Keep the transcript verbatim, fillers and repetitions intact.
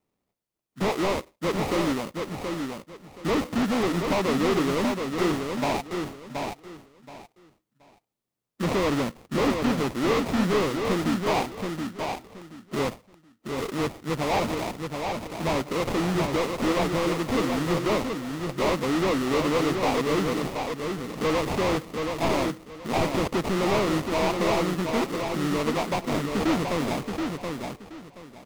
What, what, what you say you want, what you say you want. Most people that you call the radio is boss, boss. Let's say it again. Most people, real T V can be boss, can be boss. With, with, with a lot of stuff, with a lot of stuff. Like, let's say you just go, you're like going to the prison, you just go. You just go, there you go, you're ready to run this spot, ready to run this spot. They're like, so, uh, life just gets in the way, you fall off the line, you can shoot it, you never got back on. This is the thing, guys, this is the thing, guys.